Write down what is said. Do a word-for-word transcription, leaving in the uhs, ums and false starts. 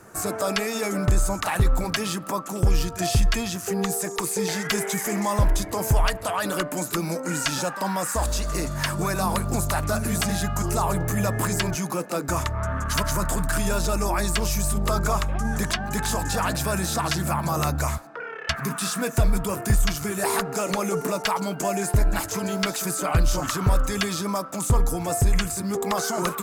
Cette année y'a une descente à les condés. J'ai pas couru, j'étais cheaté, j'ai fini sec au C J D. Si tu fais le malin petit enfoiré, t'auras une réponse de mon Uzi. J'attends ma sortie et ouais la rue on stade à Uzi. J'écoute la rue puis la prison du Gataga. J'vois j'vois trop de grillage à l'horizon, j'suis sous taga. Dès que, dès que j'sors direct j'vais aller charger vers Malaga. Des petits chemins ça me doivent des sous, j'vais les haggar. Moi le placard m'en bat les steaks, Nartouni mec j'fais sur une chambre. J'ai ma télé, j'ai ma console, gros ma cellule c'est mieux que ma chambre. Ouais,